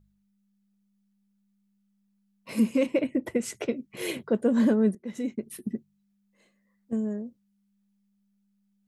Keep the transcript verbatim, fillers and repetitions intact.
確かに。言葉は難しいですね。うん。